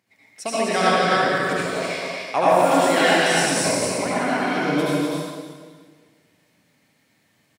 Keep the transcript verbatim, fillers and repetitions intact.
Something got better for Josh. Our first reaction is why not be the most